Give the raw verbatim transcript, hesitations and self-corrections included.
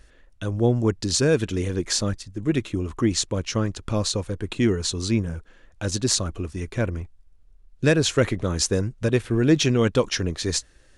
and one would deservedly have excited the ridicule of Greece by trying to pass off Epicurus or Zeno as a disciple of the Academy. Let us recognize, then, that if a religion or a doctrine exists,